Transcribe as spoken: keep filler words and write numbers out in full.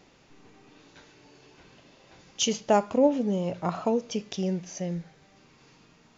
чистокровные ахалтекинцы